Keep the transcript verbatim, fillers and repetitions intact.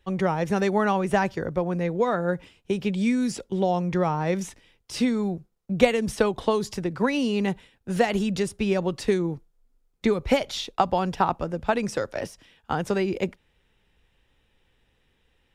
long drives. Now, they weren't always accurate, but when they were, he could use long drives to get him so close to the green that he'd just be able to do a pitch up on top of the putting surface. Uh, so they